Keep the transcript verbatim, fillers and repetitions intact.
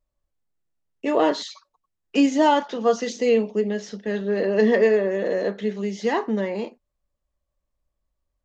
Eu acho, exato, vocês têm um clima super eh, privilegiado, não é?